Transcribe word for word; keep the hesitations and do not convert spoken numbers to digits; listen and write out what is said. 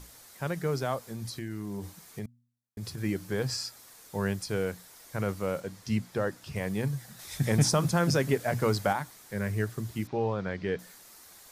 kind of goes out into in, into the abyss or into kind of a, a deep, dark canyon. And sometimes I get echoes back and I hear from people and I get